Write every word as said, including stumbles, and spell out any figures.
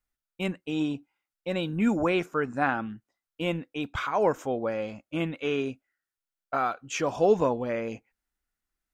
in a in a new way for them, in a powerful way, in a uh, Jehovah way,